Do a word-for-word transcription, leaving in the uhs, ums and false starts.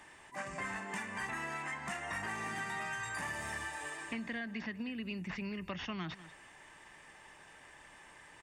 Entre disset mil i vint-i-cinc mil persones.